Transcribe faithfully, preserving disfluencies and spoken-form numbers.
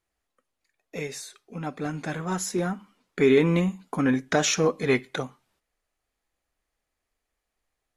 Es una planta herbácea perenne con el tallo erecto.